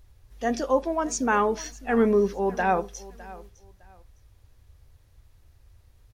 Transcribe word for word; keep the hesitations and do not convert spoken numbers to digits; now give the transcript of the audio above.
than to open one's mouth and remove all doubt.